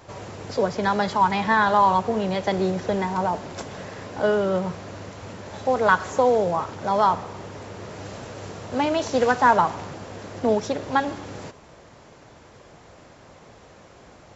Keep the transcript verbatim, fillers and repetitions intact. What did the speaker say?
สวดชินบัญชรให้ห้ารอบแล้วพรุ่งนี้เนี่ยจะดีขึ้นนะแล้วแบบเออโคตรรักโซ่อะแล้วแบบไม่ไม่คิดว่าจะแบบหนูคิดมัน